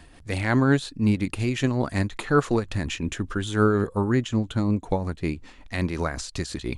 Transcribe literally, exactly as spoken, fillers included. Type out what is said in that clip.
The hammers need occasional and careful attention to preserve original tone quality and elasticity.